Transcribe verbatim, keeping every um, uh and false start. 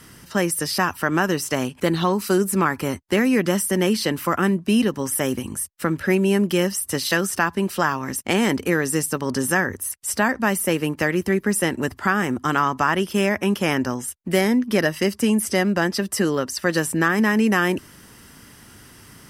place to shop for Mother's Day than Whole Foods Market. They're your destination for unbeatable savings, from premium gifts to show-stopping flowers and irresistible desserts. Start by saving thirty-three percent with Prime on all body care and candles. Then get a fifteen-stem bunch of tulips for just nine ninety-nine.